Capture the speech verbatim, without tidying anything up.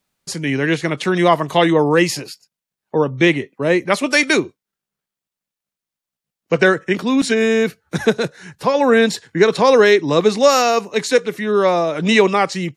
listen to you. They're just going to turn you off and call you a racist or a bigot, right? That's what they do. But they're inclusive, tolerance. We got to tolerate. Love is love, except if you're a neo-Nazi